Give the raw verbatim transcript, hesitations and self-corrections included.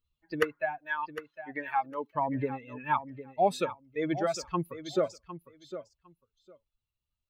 Activate that now. You're going to have no problem getting it in and out. Also, they've addressed comfort. So,